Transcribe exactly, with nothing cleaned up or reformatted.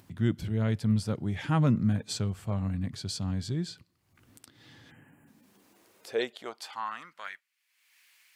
Group three items that we haven't met so far in exercises. Take your time by